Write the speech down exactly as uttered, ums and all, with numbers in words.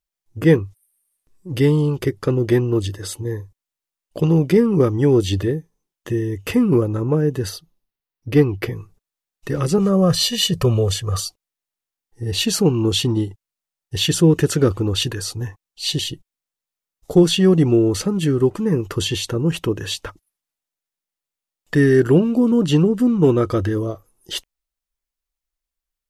原、原因結果の原の字ですね。この原は名字で、で、剣は名前です。原剣。で、あざ名は子子と申します。え子孫の子に、思想哲学の子ですね。子子。孔子よりもさんじゅうろくねん年下の人でした。で、論語の字の文の中では、